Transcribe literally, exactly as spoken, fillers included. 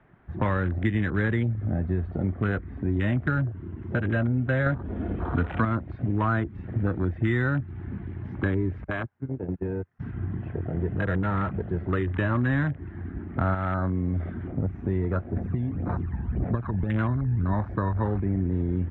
As far as getting it ready, I just unclip the anchor, set it down there. The front light that was here stays fastened and just, not sure if I can get that or not, but just lays down there. Um, let's see, I got the seat buckled down and also holding the